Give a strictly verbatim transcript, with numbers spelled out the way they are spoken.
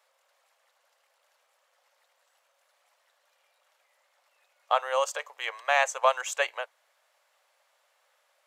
Unrealistic would be a massive understatement.